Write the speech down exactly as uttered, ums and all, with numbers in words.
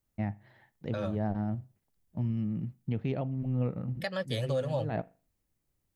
nha. Tại vì Ờ, à, ừm, nhiều khi ông cách nói chuyện tôi đúng với không? lại